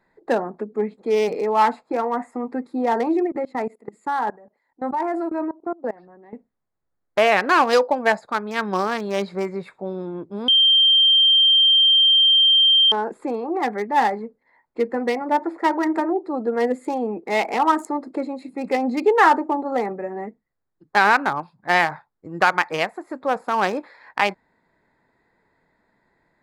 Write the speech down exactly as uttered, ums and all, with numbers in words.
Tanto, porque eu acho que é um assunto que, além de me deixar estressada, não vai resolver o meu problema, né. É, não, eu converso com a minha mãe e às vezes com um Ah, sim, é verdade. Porque também não dá pra ficar aguentando tudo, mas assim, é é um assunto que a gente fica indignado quando lembra, né. Ah, não. É, ainda ma essa situação aí, aí